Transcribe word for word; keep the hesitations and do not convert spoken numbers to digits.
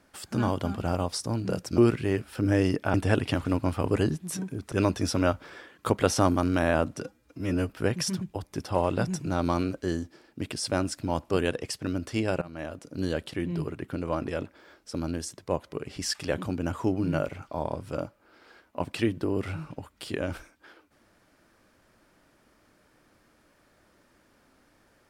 Hälften av dem på det här avståndet. Curry för mig är inte heller kanske någon favorit. Mm. Utan det är någonting som jag kopplar samman med min uppväxt, mm. åttiotalet. Mm. När man i mycket svensk mat började experimentera med nya kryddor. Mm. Det kunde vara en del som man nu ser tillbaka på, hiskliga kombinationer mm. av, av kryddor och...